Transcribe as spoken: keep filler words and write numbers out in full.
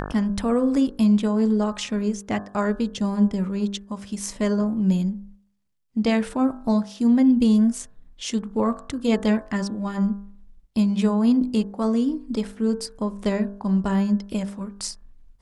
can thoroughly enjoy luxuries that are beyond the reach of his fellow men. Therefore, all human beings should work together as one, enjoying equally the fruits of their combined efforts.